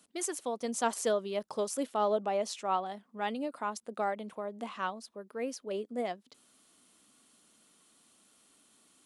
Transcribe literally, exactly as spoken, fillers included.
Missus Fulton saw Sylvia, closely followed by Estralla, running across the garden toward the house where Grace Waite lived.